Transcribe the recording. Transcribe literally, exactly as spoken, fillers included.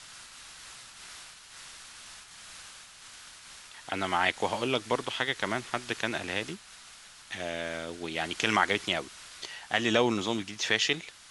انا معاك، وهقول لك برضو حاجه كمان حد كان قالها لي، آه ويعني كلمه عجبتني قوي. قال لي لو النظام الجديد فاشل